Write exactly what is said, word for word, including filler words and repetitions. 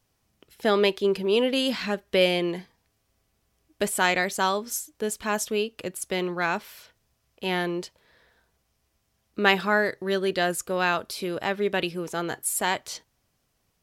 filmmaking community have been beside ourselves this past week. It's been rough, and my heart really does go out to everybody who was on that set.